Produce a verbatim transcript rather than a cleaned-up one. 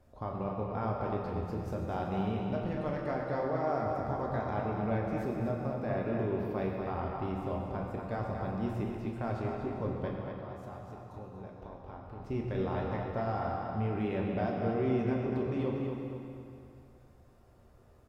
ความร้อนอบอ้าวไปจนถึงสุดสัปดาห์นี้นักพยากรณ์อากาศกล่าวว่าสภาพอากาศอาจรุนแรงที่สุดนับตั้งแต่ฤดูไฟป่าปี สองพันสิบเก้า สองพันยี่สิบ ที่ฆ่าชีวิตผู้คนไปกว่าสามสิบคนและเผาผลาญพื้นที่ไปหลายเฮกตาร์มิเรียมแบดเบอรี่นักอุตุนิยม